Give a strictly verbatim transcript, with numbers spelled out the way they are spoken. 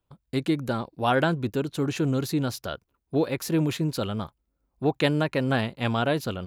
एकएकदां वार्डांत भितर चडश्यो नर्सी नासतात, वो एक्स रे मशीन चलना, वो केन्ना केन्नाय एम आर आय चलना.